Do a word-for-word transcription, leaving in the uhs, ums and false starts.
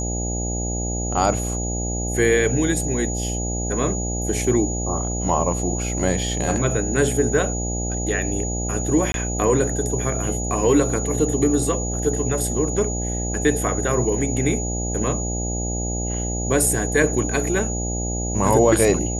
عارفه. في مول اسمه ايدج، تمام، في الشروق. آه، ما اعرفوش، ماشي يعني. عامة ناشفيل ده يعني هتروح اقول لك تطلب حاجة، هت- هقول لك هتروح تطلب ايه بالظبط. هتطلب نفس الاوردر، هتدفع بتاع أربعمية جنيه، تمام، بس هتاكل اكله ما هو هتتبسط. غالي.